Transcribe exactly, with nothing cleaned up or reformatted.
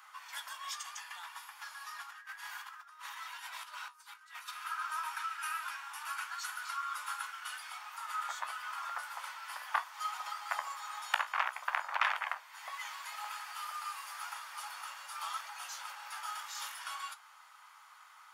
Tanımış çocuklar.